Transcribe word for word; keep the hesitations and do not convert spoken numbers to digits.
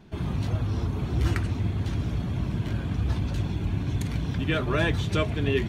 You got rags stuffed in the